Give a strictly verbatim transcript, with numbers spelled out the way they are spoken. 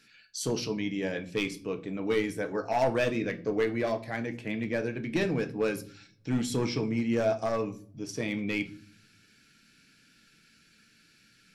social media and Facebook, and the ways that we're already, like the way we all kind of came together to begin with was through social media of the same nature.